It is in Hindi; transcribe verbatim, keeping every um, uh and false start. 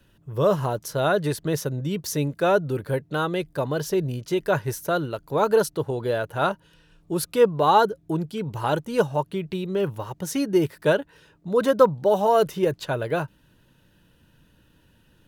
वह हादसा जिसमें संदीप सिंह का दुर्घटना में कमर से नीचे का हिस्सा लकवाग्रस्त हो गया था, उसके बाद उनकी भारतीय हॉकी टीम में वापसी देखकर मुझे तो बहुत ही अच्छा लगा।